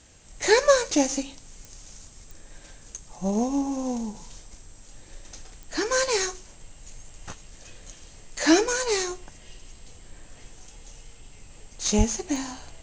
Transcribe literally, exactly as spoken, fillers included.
Come on, Jessie. Oh. Come on out. Come on out. Jezebel.